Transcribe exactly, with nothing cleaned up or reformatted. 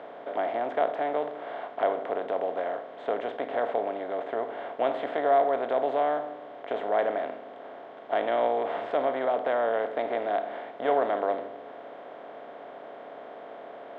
my hands got tangled, I would put a double there. So just be careful when you go through. Once you figure out where the doubles are, just write them in. I know some of you out there are thinking that you'll remember them.